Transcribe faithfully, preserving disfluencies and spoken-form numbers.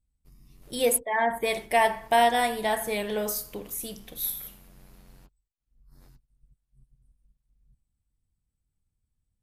Y está cerca para ir a hacer los tourcitos.